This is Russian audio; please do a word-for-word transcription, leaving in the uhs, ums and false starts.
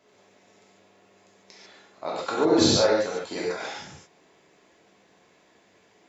открой сайт аптека